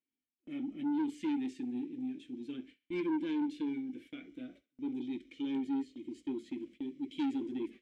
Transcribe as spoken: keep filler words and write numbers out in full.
Um, and you'll see this in the in the actual design, even down to the fact that when the lid closes, you can still see the, the keys underneath.